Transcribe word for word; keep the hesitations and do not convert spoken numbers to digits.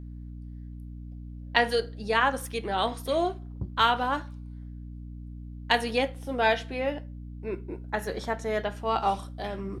Also ja, das geht mir auch so, aber also jetzt zum Beispiel, also ich hatte ja davor auch ähm,